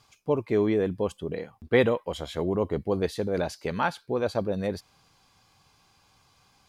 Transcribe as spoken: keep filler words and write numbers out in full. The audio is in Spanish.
porque huye del postureo. Pero os aseguro que puede ser de las que más puedas aprender